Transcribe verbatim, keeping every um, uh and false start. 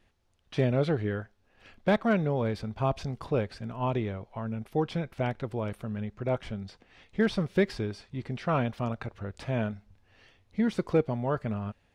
Jan Ozer here. Background noise and pops and clicks in audio are an unfortunate fact of life for many productions. Here are some fixes you can try in Final Cut Pro ten. Here's the clip I'm working on.